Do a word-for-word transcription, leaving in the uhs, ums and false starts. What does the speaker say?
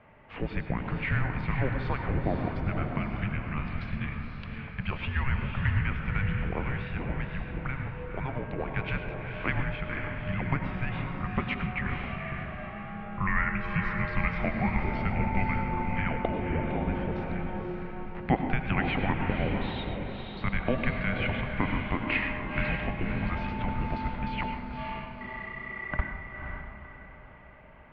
Foncez pour le culture et ce genre de cinq euros, ce n'est même pas le prix des places de ciné. Eh bien, figurez-vous que l'université Mamie a réussi à remédier au problème en inventant un gadget révolutionnaire. Ils l'ont baptisé le patch culture. Le M I six ne se laissera pas avancer dans le domaine, et encore moins par les Français. Vous partez direction la Provence. Vous allez enquêter sur ce fameux patch. Les autres membres vous assisteront dans cette mission.